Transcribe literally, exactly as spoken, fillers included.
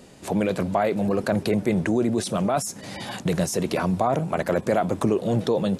Formula terbaik memulakan kempen dua ribu sembilan belas dengan sedikit hambar, manakala Perak bergelut untuk mencapai